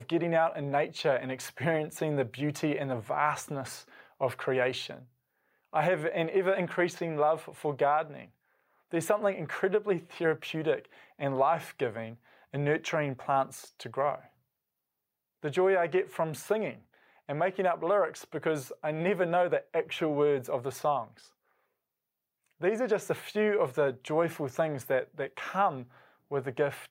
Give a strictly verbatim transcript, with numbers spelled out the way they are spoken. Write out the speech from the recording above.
getting out in nature and experiencing the beauty and the vastness of creation. I have an ever-increasing love for gardening. There's something incredibly therapeutic and life-giving in nurturing plants to grow. The joy I get from singing and making up lyrics because I never know the actual words of the songs. These are just a few of the joyful things that, that come with the gift